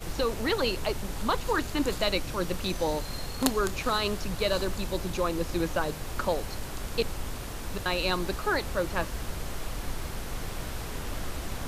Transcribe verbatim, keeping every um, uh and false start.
So really, I, much more sympathetic toward the people who were trying to get other people to join the suicide cult. It, I am the current protest